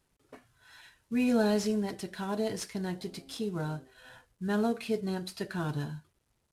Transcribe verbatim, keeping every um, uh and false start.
Realizing that Takada is connected to Kira, Mello kidnaps Takada.